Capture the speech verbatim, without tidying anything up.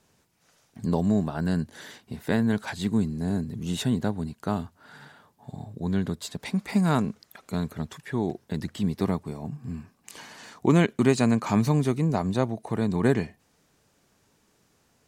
너무 많은 팬을 가지고 있는 뮤지션이다 보니까 어, 오늘도 진짜 팽팽한 약간 그런 투표의 느낌이더라고요. 음. 오늘 의뢰자는 감성적인 남자 보컬의 노래를